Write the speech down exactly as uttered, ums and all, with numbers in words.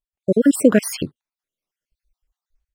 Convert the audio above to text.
大忙し